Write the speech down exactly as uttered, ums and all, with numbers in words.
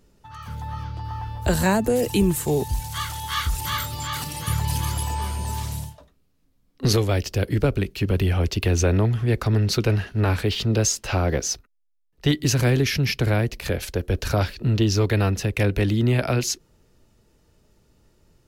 Rabe Info. Soweit der Überblick über die heutige Sendung. Wir kommen zu den Nachrichten des Tages. Die israelischen Streitkräfte betrachten die sogenannte gelbe Linie als